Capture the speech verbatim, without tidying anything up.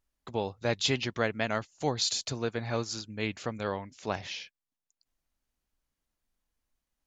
that gingerbread men are forced to live in houses made from their own flesh.